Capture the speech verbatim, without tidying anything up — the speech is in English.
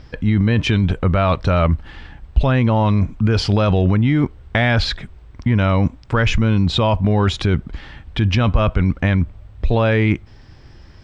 You mentioned about um, playing on this level. When you ask, you know, freshmen and sophomores to to jump up and, and play